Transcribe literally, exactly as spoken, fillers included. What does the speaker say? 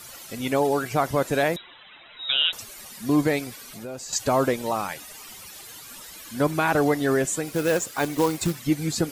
And you know what we're going to talk about today? Moving the starting line. No matter when you're listening to this, I'm going to give you some